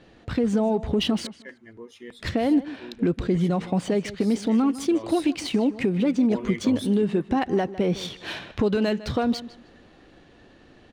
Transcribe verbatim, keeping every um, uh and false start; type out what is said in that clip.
Présent au prochain Ukraine, le président français a exprimé son intime conviction que Vladimir Poutine ne veut pas la paix. Pour Donald Trump,